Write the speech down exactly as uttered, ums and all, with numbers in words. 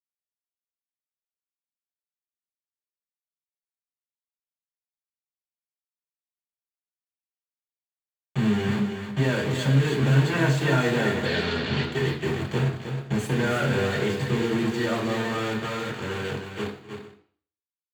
Hımm. Ya, şimdi bence her şeyi ayrı ayrı değerlendirmek gerekiyor burada. Mesela, eee, etik olabileceği alanlarda, eee